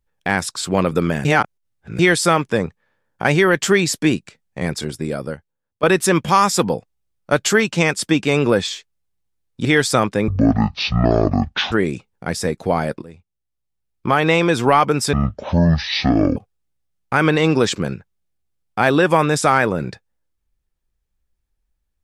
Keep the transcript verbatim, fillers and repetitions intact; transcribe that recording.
asks one of the men. Yeah, I hear something. I hear a tree speak, answers the other. But it's impossible. A tree can't speak English. You hear something, but it's not a tree, I say quietly. My name is Robinson Crusoe. I'm an Englishman. I live on this island.